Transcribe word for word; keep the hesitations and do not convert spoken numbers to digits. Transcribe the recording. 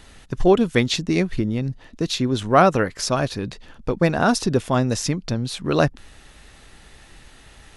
The porter ventured the opinion that she was rather excited, but when asked to define the symptoms, relapsed.